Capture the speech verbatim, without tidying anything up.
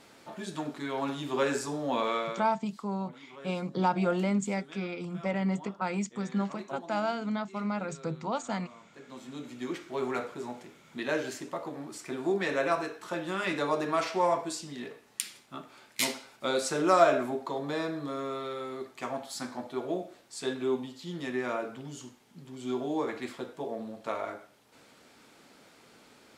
En plus, donc, euh, en livraison, euh, tráfico, en em, livraison, la euh, vous violencia savez, que un impera en avant este moi, país, pues et no j'en fue ai entendu tratada de una parler, forma euh, respetuosa. ben, peut-être dans une autre vidéo, je pourrais vous la présenter. Mais là, je ne sais pas comment, ce qu'elle vaut, mais elle a l'air d'être très bien et d'avoir des mâchoires un peu similaires. Hein. Donc, euh, celle-là, elle vaut quand même euh, quarante ou cinquante euros. Celle de Hobby King, elle est à douze euros avec les frais de port, on monte à